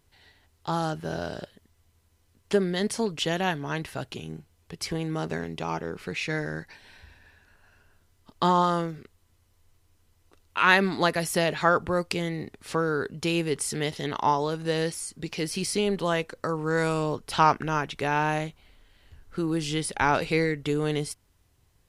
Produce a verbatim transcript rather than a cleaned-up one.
uh, the the mental Jedi mind fucking between mother and daughter, for sure. Um, I'm, like I said, heartbroken for David Smith in all of this, because he seemed like a real top-notch guy who was just out here doing his